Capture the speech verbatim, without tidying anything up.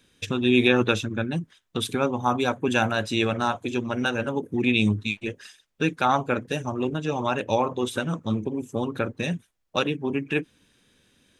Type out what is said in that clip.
वैष्णो देवी गए हो दर्शन करने, तो उसके बाद वहां भी आपको जाना चाहिए, वरना आपकी जो मन्नत है ना वो पूरी नहीं होती है। तो एक काम करते हैं हम लोग ना, जो हमारे और दोस्त है ना उनको भी फोन करते हैं, और ये पूरी ट्रिप